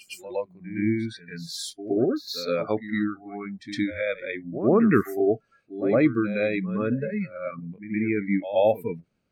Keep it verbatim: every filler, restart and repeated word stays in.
for local news and sports. I uh, hope you're going to have a wonderful Labor Day Monday. Um, many of you off of